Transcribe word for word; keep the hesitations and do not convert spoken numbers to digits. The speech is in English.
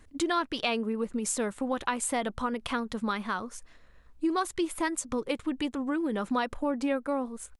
Do not be angry with me, sir, for what I said upon account of my house. You must be sensible it would be the ruin of my poor dear girls.